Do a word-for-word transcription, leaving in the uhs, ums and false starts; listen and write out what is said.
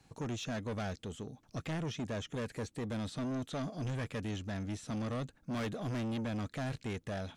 Korisága változó. A károsítás következtében a szanóca a növekedésben visszamarad, majd amennyiben a kártétel